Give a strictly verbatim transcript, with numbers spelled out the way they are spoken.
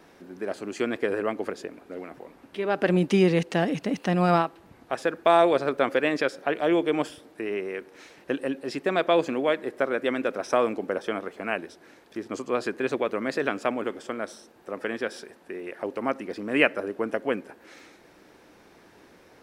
de las soluciones que desde el banco ofrecemos, de alguna forma. ¿Qué va a permitir esta, esta, esta nueva app? Hacer pagos, hacer transferencias, algo que hemos... Eh, el, el, el sistema de pagos en Uruguay está relativamente atrasado en cooperaciones regionales. Nosotros hace tres o cuatro meses lanzamos lo que son las transferencias este, automáticas, inmediatas, de cuenta a cuenta.